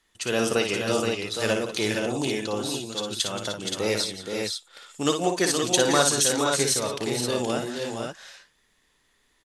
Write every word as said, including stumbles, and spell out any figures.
Era el reggaetón, entonces era lo que era el boom y entonces uno escuchaba también de eso, de eso. Uno como que escucha más ese tema que se va poniendo de moda